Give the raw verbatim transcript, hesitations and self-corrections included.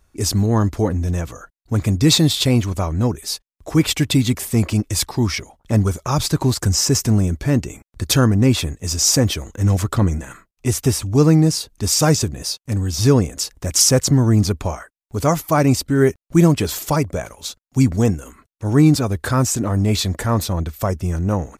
is more important than ever. When conditions change without notice, quick strategic thinking is crucial. And with obstacles consistently impending, determination is essential in overcoming them. It's this willingness, decisiveness, and resilience that sets Marines apart. With our fighting spirit, we don't just fight battles, we win them. Marines are the constant our nation counts on to fight the unknown.